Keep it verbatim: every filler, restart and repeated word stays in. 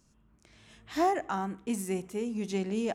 Her an izzeti yüceliği